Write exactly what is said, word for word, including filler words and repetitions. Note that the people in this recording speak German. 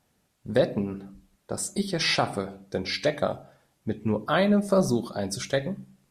Wetten, dass ich es schaffe, den Stecker mit nur einem Versuch einzustecken?